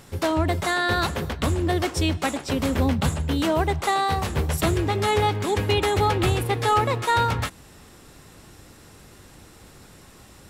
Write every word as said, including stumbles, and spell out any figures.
பொங்கல் வச்சு படைச்சிடுவோம் பக்தியோடத்தா, சொந்தங்களை கூப்பிடுவோம் நேசத்தோடத்தா.